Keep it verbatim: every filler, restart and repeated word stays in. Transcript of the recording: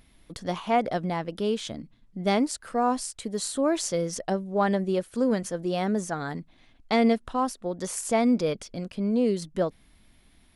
to the head of navigation, thence cross to the sources of one of the affluents of the Amazon, and if possible descend it in canoes built